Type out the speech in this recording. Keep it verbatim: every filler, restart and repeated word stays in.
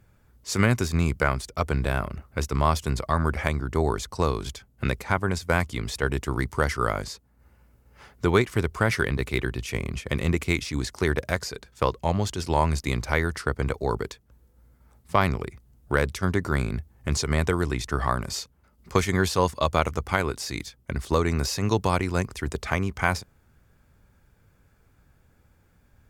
Samantha's knee bounced up and down as the Mostyn's armored hangar doors closed and the cavernous vacuum started to repressurize. The wait for the pressure indicator to change and indicate she was clear to exit felt almost as long as the entire trip into orbit. Finally, red turned to green and Samantha released her harness, pushing herself up out of the pilot's seat and floating the single body length through the tiny pass.